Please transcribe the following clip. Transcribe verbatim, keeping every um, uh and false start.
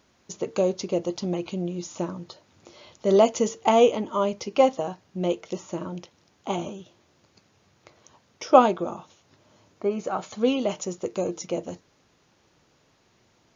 that go together to make a new sound. The letters A and I together make the sound A. Trigraph. These are three letters that go together